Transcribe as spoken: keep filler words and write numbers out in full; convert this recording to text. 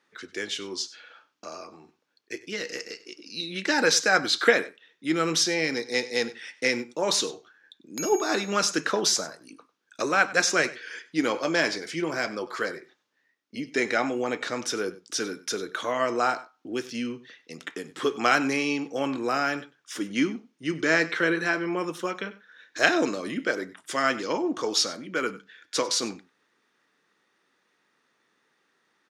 credentials. Um, it, yeah, it, it, you got to establish credit. You know what I'm saying? And, and and also, nobody wants to co-sign you. A lot. That's like, you know, imagine if you don't have no credit, you think I'm gonna want to come to the to the to the car lot with you and and put my name on the line for you? You bad credit having motherfucker? Hell no. You better find your own co-sign. You better talk some